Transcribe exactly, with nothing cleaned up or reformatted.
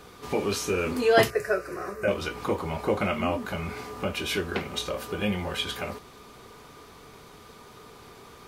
What was the... You like the Kokomo. That was it, Kokomo. Coconut milk and a bunch of sugar and stuff. But anymore it's just kind of...